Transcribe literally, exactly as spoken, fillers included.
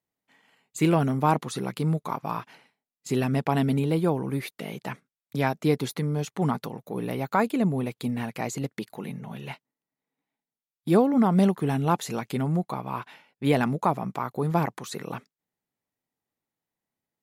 Silloin on varpusillakin mukavaa, sillä me panemme niille joululyhteitä ja tietysti myös punatulkuille ja kaikille muillekin nälkäisille pikkulinnuille. Jouluna Melukylän lapsillakin on mukavaa, vielä mukavampaa kuin varpusilla.